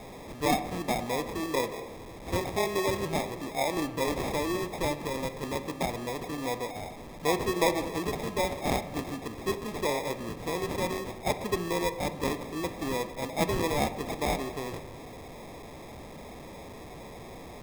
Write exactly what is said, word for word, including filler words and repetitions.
brought to you by Moultrie Mobile. Transform the way you hunt with the all-new Bose cellular transformer connected by the Moultrie Mobile app. Moultrie Mobile's industry-best app gives you complete control over your camera settings, up-to-the-minute updates in the field, and other interactive strategies